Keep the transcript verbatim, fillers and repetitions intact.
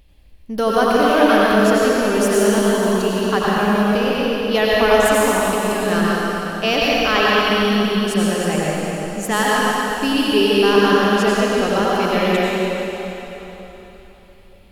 দবা খেলৰ আন্তৰ্জাতিক পৰিচালনা সমিতি সাধাৰণতে ইয়াৰ ফৰাচী সংক্ষিপ্ত নাম এফ আই পি বুলি জনা যায়, যাক ফি ডে বা আন্তৰ্জাতিক দবা ফেডাৰেশ্যন